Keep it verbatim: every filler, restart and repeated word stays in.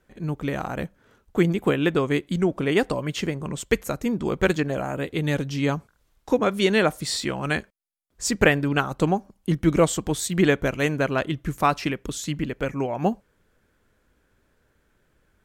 nucleare, quindi quelle dove i nuclei atomici vengono spezzati in due per generare energia. Come avviene la fissione? Si prende un atomo, il più grosso possibile per renderla il più facile possibile per l'uomo,